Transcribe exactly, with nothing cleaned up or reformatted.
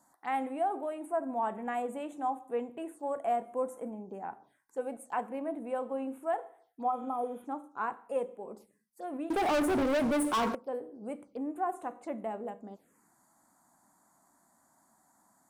and we are going for modernization of twenty-four airports in India. So with this agreement, we are going for modernization of our airports. So we can also relate this article with infrastructure development.